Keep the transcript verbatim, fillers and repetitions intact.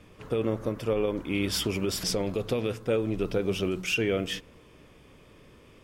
pełną kontrolą i służby są gotowe w pełni do tego, żeby przyjąć